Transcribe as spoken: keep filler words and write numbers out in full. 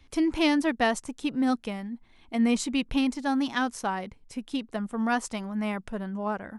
Tin pans are best to keep milk in, and they should be painted on the outside to keep them from rusting when they are put in water.